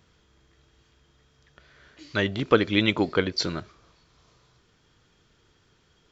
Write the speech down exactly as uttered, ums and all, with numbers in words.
найди поликлинику калицино